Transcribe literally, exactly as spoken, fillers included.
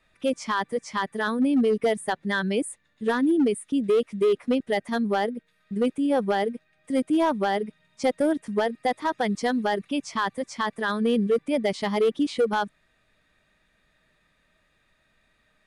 के छात्र छात्राओं ने मिलकर सपना मिस, रानी मिस की देख देख में प्रथम वर्ग, द्वितीय वर्ग, तृतीय वर्ग, चतुर्थ वर्ग तथा पंचम वर्ग के छात्र छात्राओं ने नृत्य दशहरे की शुभ